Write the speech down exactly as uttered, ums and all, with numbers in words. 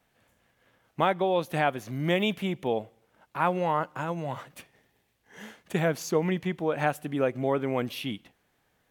My goal is to have as many people. I want, I want to have so many people it has to be like more than one sheet.